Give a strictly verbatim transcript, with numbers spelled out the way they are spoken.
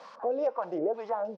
ก็เรียกก่อนดิเรียกหรือยัง